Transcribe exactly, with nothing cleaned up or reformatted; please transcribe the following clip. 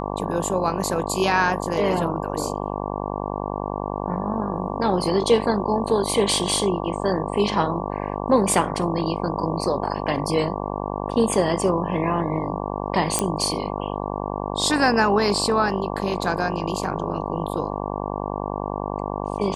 就比如说玩个手机啊之类的这种东西。哦，那我觉得这份工作确实是一份非常梦想中的一份工作吧，感觉听起来就很让人感兴趣。是的呢，我也希望你可以找到你理想中的工作。谢